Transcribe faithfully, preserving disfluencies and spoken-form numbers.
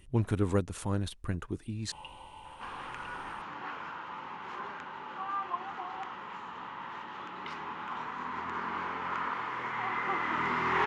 One could have read the finest print with ease.